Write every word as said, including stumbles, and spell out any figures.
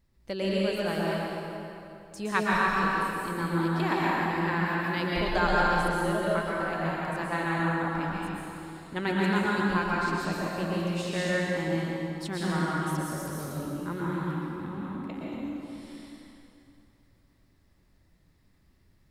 The lady was like, do you have pockets? And I'm like, yeah, I have. And I pulled out like this little pocket that I had because I had on my pants. And I'm like, there's not many pockets. She's like, okay, make your shirt and then turn around and start clothing. I'm like, okay.